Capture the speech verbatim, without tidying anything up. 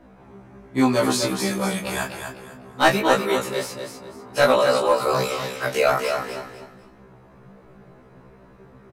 You'll never see daylight again. My people agreed to this. Several of us work early at the Ark.